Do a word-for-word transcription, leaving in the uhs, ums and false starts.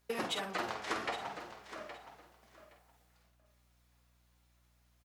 Jungle.